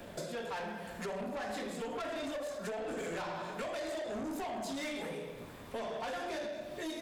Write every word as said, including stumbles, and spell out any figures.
就谈融贯性，融贯性说融合啊，融合是说无缝接轨哦，好像跟一